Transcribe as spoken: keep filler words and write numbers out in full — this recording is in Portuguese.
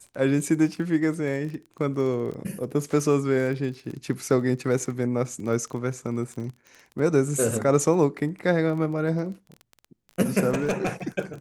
A gente se identifica assim, aí, quando outras pessoas veem a gente, tipo, se alguém estivesse vendo nós, nós conversando assim. Meu Deus, esses Aham. caras são loucos. Quem que carrega a memória RAM? Deixa eu ver.